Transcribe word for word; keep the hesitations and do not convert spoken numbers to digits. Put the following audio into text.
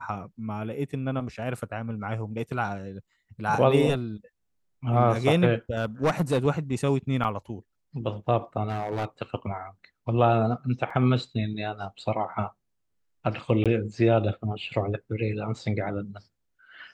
ما لقيت ان انا مش عارف اتعامل معاهم. لقيت الع... العقليه والله ال- اه الاجانب صحيح. آه، واحد زائد واحد بيساوي اتنين على طول. بالضبط، انا والله اتفق معك. والله أنا انت حمستني اني انا بصراحة ادخل زيادة في مشروع الفريلانسنج على النت.